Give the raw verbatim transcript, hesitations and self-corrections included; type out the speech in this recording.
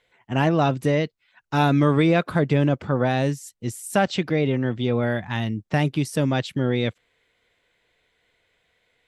and I loved it. Uh, Maria Cardona Perez is such a great interviewer, and thank you so much, Maria.